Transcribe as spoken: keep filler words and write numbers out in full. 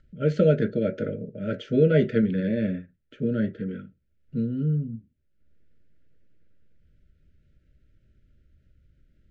활성화될 것 같더라고. 아, 좋은 아이템이네. 좋은 아이템이야. 음.